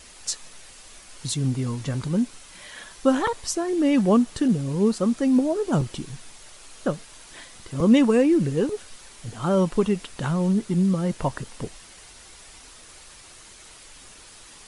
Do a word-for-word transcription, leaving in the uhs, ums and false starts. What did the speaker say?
resumed the old gentleman, perhaps I may want to know something more about you. So, tell me where you live, and I'll put it down in my pocket-book.